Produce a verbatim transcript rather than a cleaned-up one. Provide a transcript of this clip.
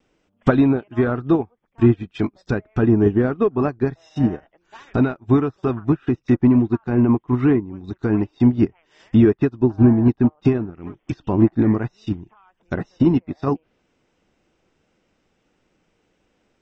Полина Виардо, прежде чем стать Полиной Виардо, была Гарсия. Она выросла в высшей степени музыкальном окружении, музыкальной семье. Ее отец был знаменитым тенором, исполнителем Россини. Россини писал